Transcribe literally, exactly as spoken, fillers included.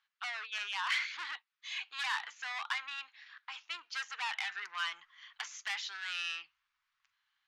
Oh, yeah, yeah. Yeah, so I mean, I think just about everyone, especially